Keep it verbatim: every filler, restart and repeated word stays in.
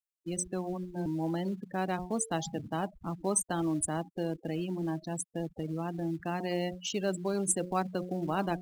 Este un moment care a fost așteptat, a fost anunțat. Trăim în această perioadă în care și războiul se poartă cumva, dacă